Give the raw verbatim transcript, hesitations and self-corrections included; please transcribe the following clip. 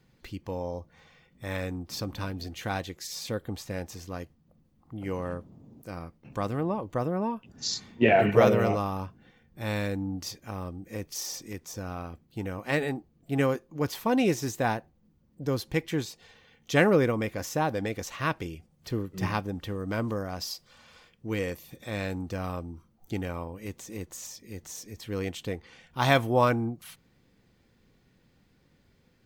people, and sometimes in tragic circumstances, like your uh, brother-in-law, brother-in-law, yeah, your brother-in-law, and um, it's it's uh, you know, and and you know what's funny is is that those pictures generally don't make us sad; they make us happy to to have them to remember us with, and um, you know, it's it's it's it's really interesting. I have one